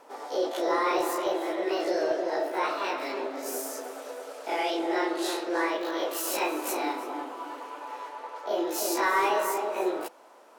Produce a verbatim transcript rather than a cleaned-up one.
It lies in the middle of the heavens, very much like its center. In size and